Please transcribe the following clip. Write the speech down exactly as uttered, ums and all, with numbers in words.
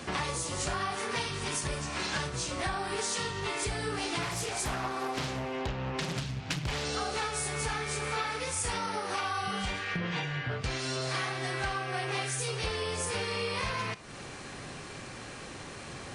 As you try to make the switch, but you know you should be doing as you're told. Although sometimes you find it so hard, and the wrong way makes it easier.